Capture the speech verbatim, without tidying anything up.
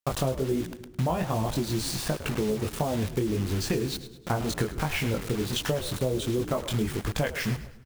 but I believe my heart is as susceptible of the finer feelings as his, and as compassionate for the distress of those who look up to me for protection.